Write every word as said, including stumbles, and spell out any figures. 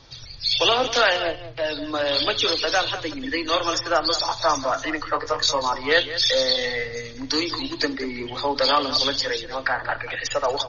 والله horta ma jiro dagaal hadda yimiday normal sida la socotaan ba ciidanka xoogga dalka Soomaaliyeed ee mudooyinka ugu dambeeyay wuxuu dagaalan kula jiray nimanka argagixisada